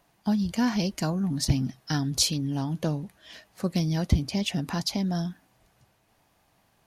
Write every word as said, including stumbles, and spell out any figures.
我依家喺九龍城衙前塱道，附近有停車場泊車嗎